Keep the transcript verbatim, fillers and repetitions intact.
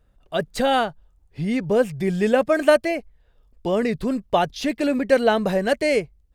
अच्छा! ही बस दिल्लीला पण जाते? पण इथून पाचशे किलोमीटर लांब आहे ना ते.